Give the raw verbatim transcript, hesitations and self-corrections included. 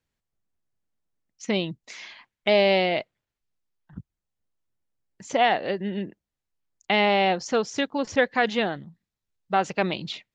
Sim. É, cê- é, é o seu círculo circadiano, basicamente.